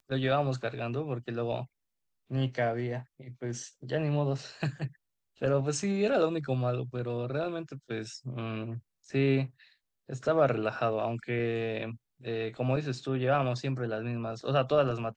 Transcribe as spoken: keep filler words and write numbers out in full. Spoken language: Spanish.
lo llevábamos cargando porque luego ni cabía y pues ya ni modos. Pero pues sí, era lo único malo, pero realmente pues mm, sí, estaba relajado, aunque eh, como dices tú, llevábamos siempre las mismas, o sea, todas las materias